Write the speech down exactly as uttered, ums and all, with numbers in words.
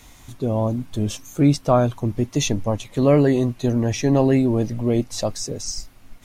He moved on to freestyle competition, particularly internationally, with great success.